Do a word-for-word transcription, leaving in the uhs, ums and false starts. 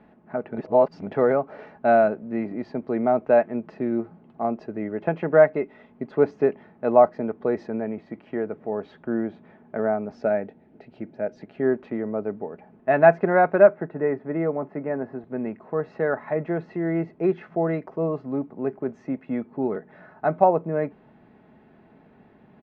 how to install this material. Uh, the, you simply mount that into onto the retention bracket, you twist it, it locks into place, and then you secure the four screws around the side to keep that secured to your motherboard. And that's going to wrap it up for today's video. Once again, this has been the Corsair Hydro Series H forty Closed Loop Liquid C P U Cooler. I'm Paul with Newegg.